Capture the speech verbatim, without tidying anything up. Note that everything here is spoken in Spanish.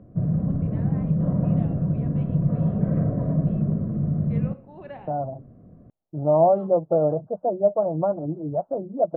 Como si nada, ay no, mira, voy a México y contigo. ¡Qué locura! Claro. No, y lo peor es que seguía con el mano, y ya seguía,